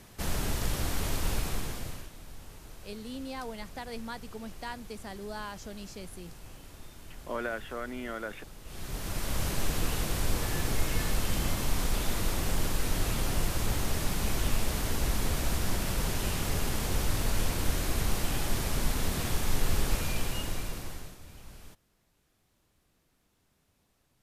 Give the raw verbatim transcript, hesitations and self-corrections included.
En línea, buenas tardes Mati, ¿cómo están? Te saluda Johnny Jessy. Hola Johnny, hola Jessy.